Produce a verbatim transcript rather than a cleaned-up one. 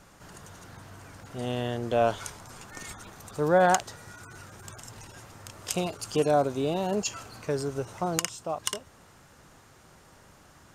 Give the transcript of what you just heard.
and uh, the rat can't get out of the end because of the harness stops it.